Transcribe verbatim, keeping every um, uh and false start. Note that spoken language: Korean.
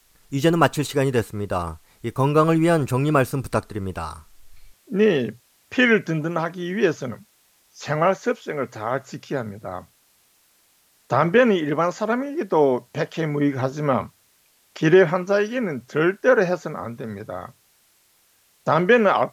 이제는 마칠 시간이 됐습니다. 이 건강을 위한 정리 말씀 부탁드립니다. 네, 피를 든든하기 위해서는 생활 습성을 잘 지켜야 합니다. 담배는 일반 사람에게도 백해무익하지만 기래 환자에게는 절대로 해서는 안 됩니다. 담배는